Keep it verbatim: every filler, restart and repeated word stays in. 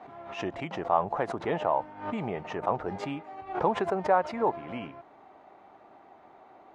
使体脂肪快速减少，避免脂肪囤积，同时增加肌肉比例。